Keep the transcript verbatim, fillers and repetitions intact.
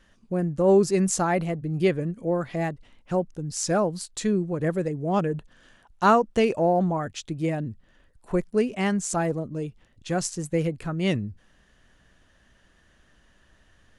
When those inside had been given, or had helped themselves to whatever they wanted, out they all marched again, quickly and silently, just as they had come in.